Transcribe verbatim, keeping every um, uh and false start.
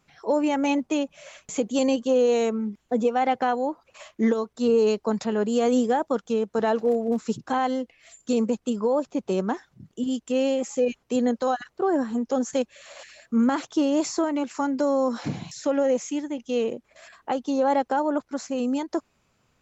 Obviamente se tiene que llevar a cabo lo que Contraloría diga, porque por algo hubo un fiscal que investigó este tema y que se tienen todas las pruebas. Entonces, más que eso, en el fondo, solo decir de que hay que llevar a cabo los procedimientos